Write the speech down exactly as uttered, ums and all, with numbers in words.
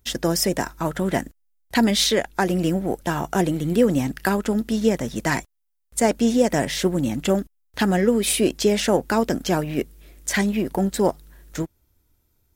十多岁的澳洲人，他们是二零零五到二零零六年高中毕业的一代。在毕业的十五年中，他们陆续接受高等教育，参与工作，